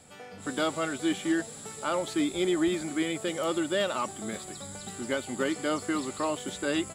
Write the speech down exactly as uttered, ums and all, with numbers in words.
For dove hunters this year, I don't see any reason to be anything other than optimistic. We've got some great dove fields across the state.